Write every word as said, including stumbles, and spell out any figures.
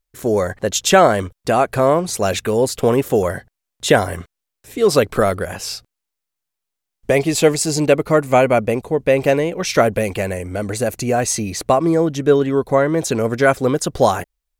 four. That's chime.com slash goals twenty-four. Chime. Feels like progress. Banking services and debit card provided by Bancorp Bank N A or Stride Bank N A. Members F D I C. SpotMe eligibility requirements and overdraft limits apply.